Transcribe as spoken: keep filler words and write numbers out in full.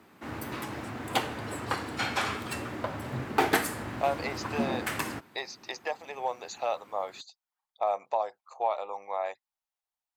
Um, it's the it's it's definitely the one that's hurt the most, um, by quite a long way.